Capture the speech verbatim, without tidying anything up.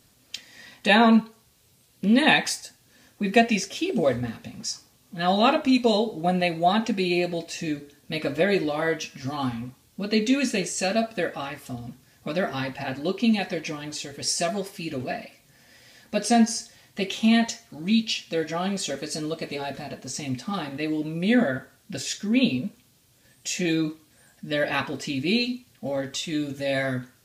Down next, we've got these keyboard mappings. Now, a lot of people, when they want to be able to make a very large drawing, what they do is they set up their iPhone or their iPad looking at their drawing surface several feet away. But since they can't reach their drawing surface and look at the iPad at the same time, they will mirror the screen to their Apple T V or to their